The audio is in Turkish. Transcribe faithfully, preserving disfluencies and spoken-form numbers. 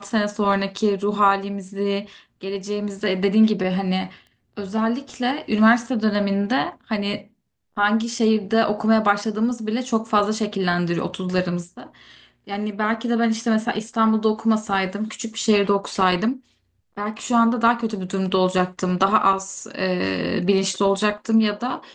sene sonraki ruh halimizi, geleceğimizde dediğin gibi hani özellikle üniversite döneminde hani hangi şehirde okumaya başladığımız bile çok fazla şekillendiriyor otuzlarımızda. Yani belki de ben işte mesela İstanbul'da okumasaydım, küçük bir şehirde okusaydım belki şu anda daha kötü bir durumda olacaktım. Daha az e, bilinçli olacaktım ya da